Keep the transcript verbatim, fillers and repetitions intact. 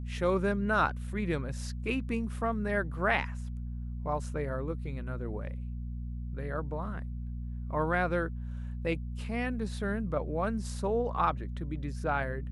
Show them not freedom escaping from their grasp whilst they are looking another way. They are blind, or rather, they can discern but one sole object to be desired